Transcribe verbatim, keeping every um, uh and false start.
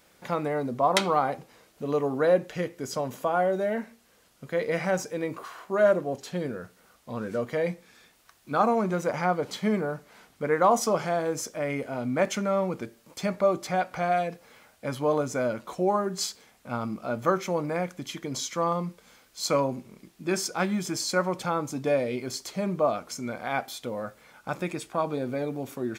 on there in the bottom right, the little red pick that's on fire there, okay, it has an incredible tuner on it, okay? Not only does it have a tuner, but it also has a, a metronome with a tempo tap pad, as well as uh, chords, um, a virtual neck that you can strum. So this, I use this several times a day. It's ten bucks in the App Store. I think it's probably available for your